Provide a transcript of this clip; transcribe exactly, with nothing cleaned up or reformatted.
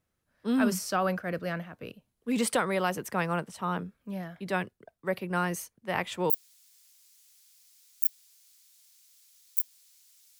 Mm. I was so incredibly unhappy. Well, you just don't realise it's going on at the time. Yeah. You don't recognise the actual